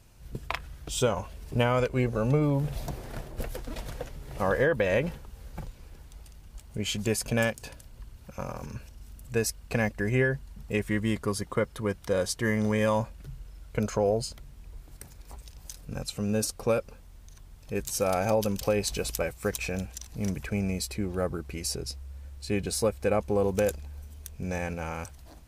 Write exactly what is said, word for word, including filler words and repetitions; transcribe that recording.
So now that we've removed our airbag, we should disconnect um, this connector here if your vehicle is equipped with the steering wheel controls. And that's from this clip. It's uh, held in place just by friction in between these two rubber pieces. So you just lift it up a little bit and then uh,